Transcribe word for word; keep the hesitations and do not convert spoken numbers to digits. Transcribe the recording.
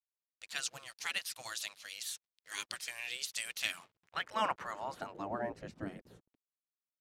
Because when your credit scores increase, your opportunities do too. Like loan approvals and lower interest rates.